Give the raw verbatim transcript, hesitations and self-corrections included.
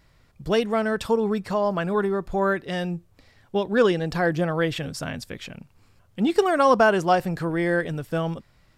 Blade Runner, Total Recall, Minority Report, and, well, really an entire generation of science fiction. And you can learn all about his life and career in the film